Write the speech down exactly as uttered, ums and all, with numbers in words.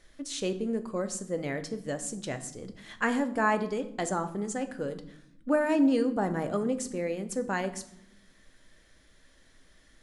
Shaping the course of the narrative thus suggested, I have guided it as often as I could, where I knew by my own experience or by experience